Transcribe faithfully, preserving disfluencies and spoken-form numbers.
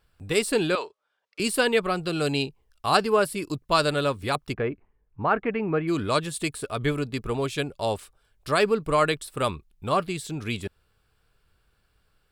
దేశంలో ఈశాన్య ప్రాంతంలోని ఆదివాసీ ఉత్పాదనల వ్యాప్తికై మార్కెటింగ్ మరియు లాజిస్టిక్స్ అభివృద్ధి promotion of tribal products from north eastern region